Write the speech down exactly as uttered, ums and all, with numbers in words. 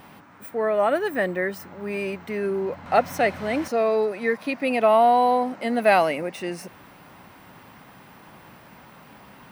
For a lot of the vendors, we do upcycling, so you're keeping it all in the valley, which is